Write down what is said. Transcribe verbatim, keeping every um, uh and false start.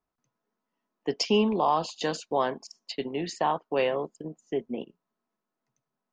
The team lost just once, to New South Wales in Sydney.